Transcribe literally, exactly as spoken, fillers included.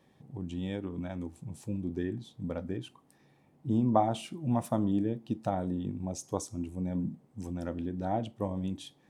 o dinheiro, né, no, no fundo deles, no Bradesco, e embaixo uma família que está ali numa situação de vulnerabilidade, provavelmente